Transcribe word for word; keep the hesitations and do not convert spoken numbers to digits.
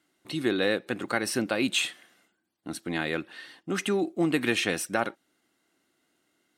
motivele pentru care sunt aici, îmi spunea el. Nu știu unde greșesc, dar